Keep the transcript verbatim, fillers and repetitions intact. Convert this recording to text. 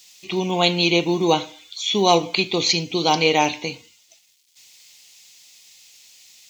Tu nuen nire burua, zu aurkitu zintudanera arte.